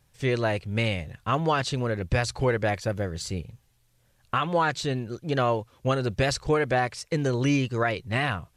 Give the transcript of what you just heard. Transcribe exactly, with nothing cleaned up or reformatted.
feel like, man, I'm watching one of the best quarterbacks I've ever seen. I'm watching, you know, one of the best quarterbacks in the league right now.